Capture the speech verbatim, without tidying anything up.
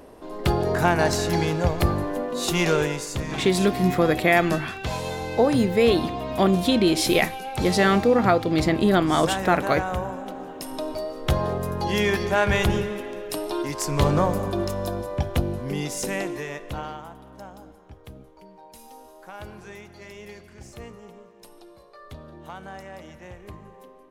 She's looking for the camera. Oi vei on jiddisiä ja se on turhautumisen ilmaus tarkoittaa.